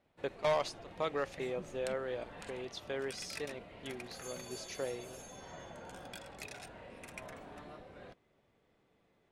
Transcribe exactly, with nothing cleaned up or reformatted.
The karst topography of the area creates very scenic views along this trail.